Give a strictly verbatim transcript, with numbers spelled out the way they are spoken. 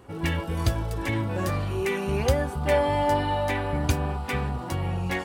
But he is there, and he's